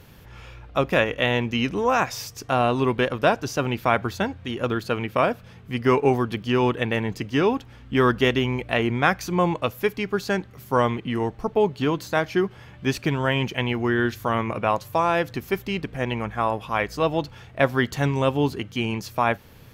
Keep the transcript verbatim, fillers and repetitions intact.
Okay, and the last uh, little bit of that, the seventy-five percent, the other seventy-five, if you go over to guild and then into guild, you're getting a maximum of fifty percent from your purple guild statue. This can range anywhere from about five to fifty, depending on how high it's leveled. Every ten levels, it gains five